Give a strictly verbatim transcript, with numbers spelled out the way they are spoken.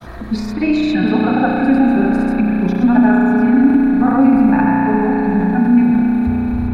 The station local representatives include